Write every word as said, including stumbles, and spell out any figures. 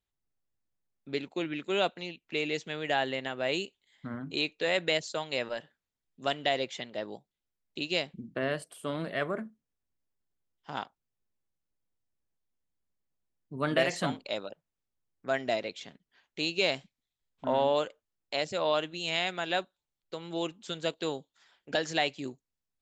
बिल्कुल बिल्कुल, अपनी प्लेलिस्ट में भी डाल लेना भाई। हम्म। एक तो है best song ever, one direction का है वो। ठीक है। Best song ever. हाँ, one best direction. Song ever, one direction. ठीक है। हम्म। और ऐसे और भी हैं, मतलब तुम वो सुन सकते हो, गर्ल्स लाइक यू।